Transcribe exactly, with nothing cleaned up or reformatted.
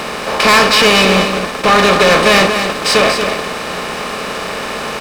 catching part of the event. So